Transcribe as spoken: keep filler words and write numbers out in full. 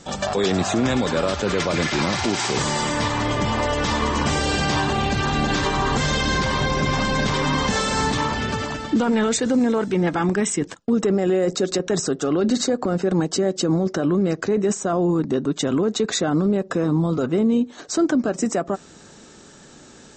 O emisiune moderată de Valentina Ursu. Doamnelor și domnilor, bine v-am găsit! Ultimele cercetări sociologice confirmă ceea ce multă lume crede sau deduce logic, și anume că moldovenii sunt împărțiți aproape